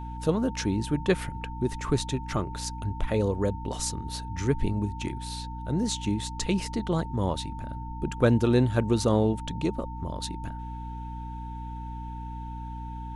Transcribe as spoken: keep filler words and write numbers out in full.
Some of the trees were different, with twisted trunks and pale red blossoms dripping with juice, and this juice tasted like marzipan, but Gwendolen had resolved to give up marzipan.